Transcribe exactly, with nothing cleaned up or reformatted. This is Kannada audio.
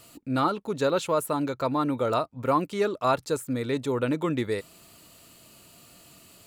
ನಾಲ್ಕು ಜಲಶ್ವಾಸಾಂಗ ಕಮಾನುಗಳ ಬ್ರಾಂಕಿಯಲ್ ಆರ್ಚಸ್ ಮೇಲೆ ಜೋಡಣೆಗೊಂಡಿವೆ.